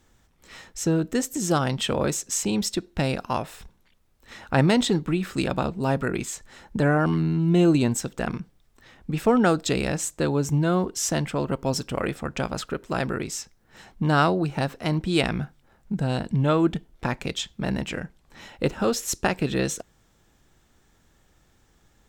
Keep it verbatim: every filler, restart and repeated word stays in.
So this design choice seems to pay off. I mentioned briefly about libraries. There are millions of them. Before Node.js, there was no central repository for JavaScript libraries. Now we have N P M, the Node Package Manager. It hosts packages